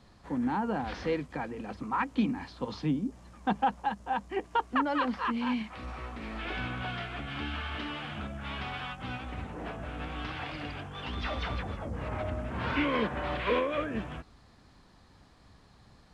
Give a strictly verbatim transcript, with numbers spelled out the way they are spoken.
Nada acerca de las máquinas, ¿o sí? No lo sé.